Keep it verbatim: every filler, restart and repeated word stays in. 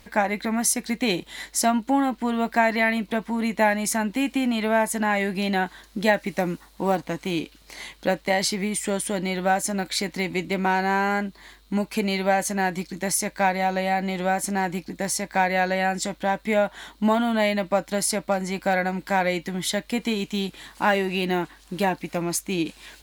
कार्यक्रमस्य कृते सम्पूर्णपूर्वकार्याणि प्रपूरितानि सन्ति इति निर्वाचनायोगेन ज्ञापितं वर्तते। प्रत्याशिभिः स्व स्व निर्वाचनक्षेत्रे विद्यमानान् मुख्य निर्वाचनाधिकृतस्य कार्यालयान् निर्वाचनाधिकृतस्य कार्यालयान् च प्राप्य मनोनयनपत्रस्य पञ्जीकरणं कारयितुं शक्यते इति आयोगेन ज्ञापितमस्ति।